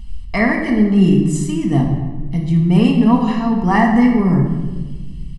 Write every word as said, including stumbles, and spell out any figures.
Eric and Enid see them, and you may know how glad they were.